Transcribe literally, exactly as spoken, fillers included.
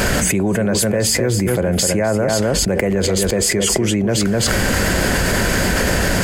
Figuren espècies diferenciades d'aquelles espècies cosines